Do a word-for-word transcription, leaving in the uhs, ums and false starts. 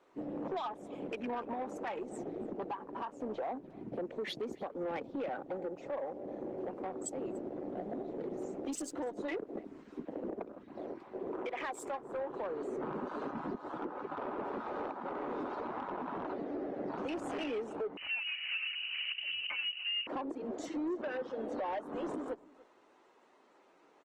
Plus, if you want more space, the back passenger can push this button right here and control the front seat. This is cool too. It has stop door close. This is the... comes in two versions, guys. This is a